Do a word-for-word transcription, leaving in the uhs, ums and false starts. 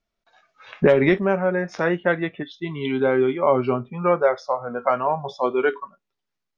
در یک مرحله، سعی کرد یک کشتی نیروی دریایی آرژانتین را در ساحل غنا مصادره کند.